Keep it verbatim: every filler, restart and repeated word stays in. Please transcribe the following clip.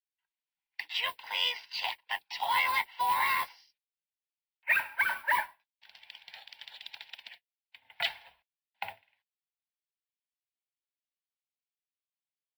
Could you please check the toilet for us?